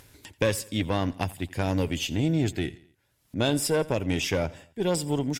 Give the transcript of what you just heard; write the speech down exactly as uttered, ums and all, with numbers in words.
Bəs İvan Afrikanoviç neynirdi? Mən isə Parmeşa biraz vurmuş